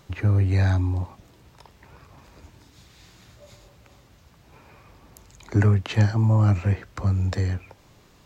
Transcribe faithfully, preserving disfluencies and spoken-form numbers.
gioiamo, lo llamo a responder.